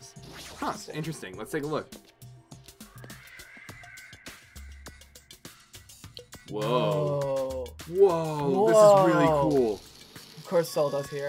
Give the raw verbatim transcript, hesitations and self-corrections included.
Huh, interesting. Let's take a look. Whoa. Whoa. Whoa. Whoa. This is really cool. Of course, Zelda's here.